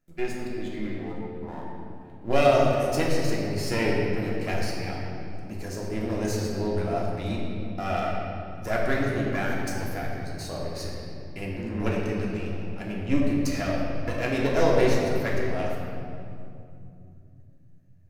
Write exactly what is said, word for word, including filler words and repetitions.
business as usual. Well, it's interesting you say they bring up casting out, because even though this is a little bit offbeat, uh, that brings me back to the factors in Salt Lake City and what it did to me. I mean, you can tell. I mean, the elevations affected a lot of